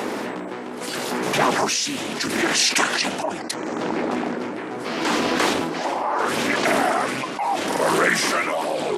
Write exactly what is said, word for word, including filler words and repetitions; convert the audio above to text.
Now proceed to the extraction point. I am operational.